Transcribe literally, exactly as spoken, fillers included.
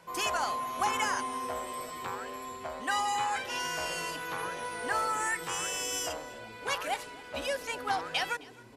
Tebow, wait up! Norky! Norky! Wicket, do you think we'll ever...